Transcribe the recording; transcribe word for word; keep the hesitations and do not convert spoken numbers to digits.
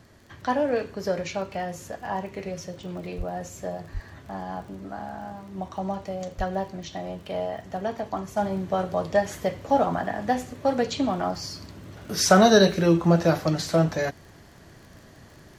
قرار گزارش‌ها که از ارگ ریاست جمهوری و از مقامات دولت میشنویم که دولت افغانستان این بار با دست پر آمده. دست پر به چی معناست؟ سند داره که حکومت افغانستان تا